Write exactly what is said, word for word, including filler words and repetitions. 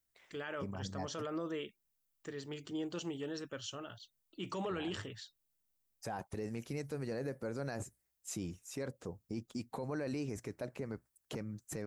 Claro, pero estamos Imagínate. hablando de tres mil quinientos millones de personas. ¿Y cómo lo Claro. eliges? O sea, tres mil quinientos millones de personas. Sí, cierto. ¿Y, y cómo lo eliges? ¿Qué tal que, me, que se